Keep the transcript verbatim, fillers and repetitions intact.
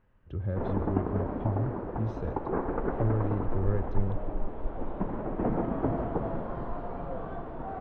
"To have you break my palm," he said, already regretting